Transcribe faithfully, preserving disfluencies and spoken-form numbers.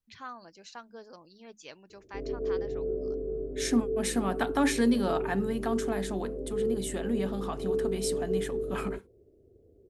唱了，就上各种音乐节目就翻唱他那首歌。是吗？是吗？当当时那个 M V 刚出来的时候，我就是那个旋律也很好听，我特别喜欢那首歌。